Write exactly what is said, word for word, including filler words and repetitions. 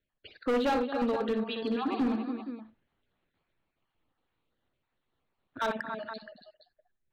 Psikoloji hakkında orada bir bilgin var mı? Arkadaşlar.